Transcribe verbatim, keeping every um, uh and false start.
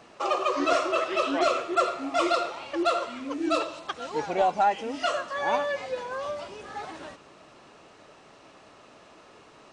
You put it up high too? Huh?